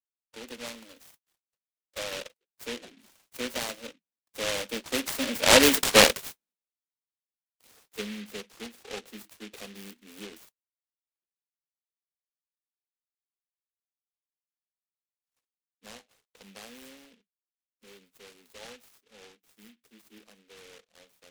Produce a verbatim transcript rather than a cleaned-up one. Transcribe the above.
这个地方呢，呃，最最大的 the the friction is always closed. Then the proof of history can be used. Now combining with the results of T T C and the